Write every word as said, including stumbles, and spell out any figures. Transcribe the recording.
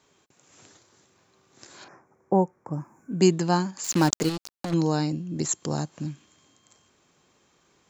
окко би два смотреть онлайн бесплатно